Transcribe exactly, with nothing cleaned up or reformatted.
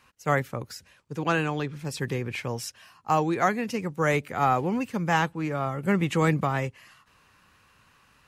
Sorry, folks, with the one and only Professor David Schultz. Uh, we are going to take a break. Uh, when we come back, we are going to be joined by